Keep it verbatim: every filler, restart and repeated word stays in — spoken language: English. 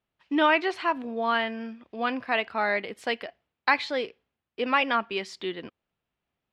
No, I just have one one credit card. It's like actually it might not be a student